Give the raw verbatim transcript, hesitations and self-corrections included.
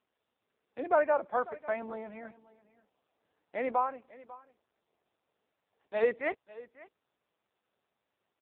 Anybody got a perfect family in here? Anybody? Anybody? Now, if it, if it